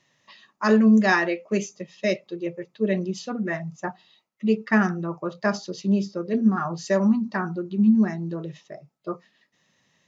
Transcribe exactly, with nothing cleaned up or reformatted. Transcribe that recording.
allungare questo effetto di apertura in dissolvenza cliccando col tasto sinistro del mouse e aumentando o diminuendo l'effetto.